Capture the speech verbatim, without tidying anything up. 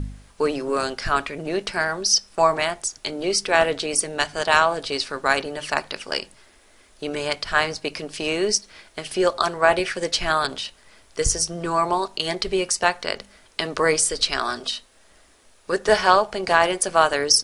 where you will encounter new terms, formats, and new strategies and methodologies for writing effectively. You may at times be confused and feel unready for the challenge. This is normal and to be expected. Embrace the challenge. With the help and guidance of others,